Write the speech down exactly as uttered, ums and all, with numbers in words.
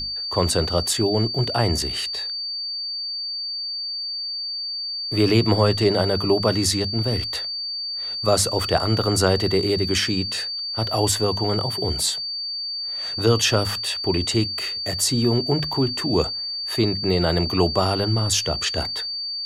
Konzentration und Einsicht. Wir leben heute in einer globalisierten Welt. Was auf der anderen Seite der Erde geschieht, hat Auswirkungen auf uns. Wirtschaft, Politik, Erziehung und Kultur finden in einem globalen Maßstab statt.